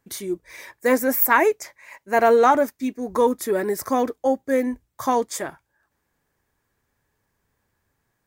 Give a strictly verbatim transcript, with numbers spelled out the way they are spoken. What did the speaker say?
YouTube, there's a site that a lot of people go to, and it's called Open Culture.